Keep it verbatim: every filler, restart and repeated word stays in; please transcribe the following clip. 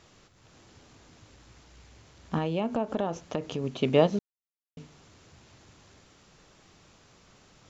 А я как раз таки у тебя